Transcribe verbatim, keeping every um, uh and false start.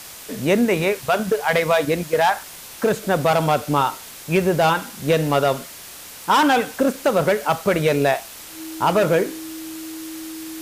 என்னையே வந்து அடைவாய் என்கிறார் கிருஷ்ண பரமாத்மா. இதுதான் என் மதம். ஆனால் கிறிஸ்தவர்கள் அப்படியல்ல. அவர்கள்